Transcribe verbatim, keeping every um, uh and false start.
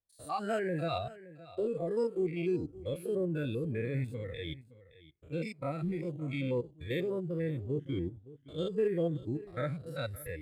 సాధారణంగా పడవ పోటీలు వర్షరంగంలో నిర్వహించబడతాయి. ప్రతి ప్రాథమిక పోటీలో వేగవంతమైన బోట్లు తదుపరి రౌండ్కు అర్హత సాధిస్తాయి.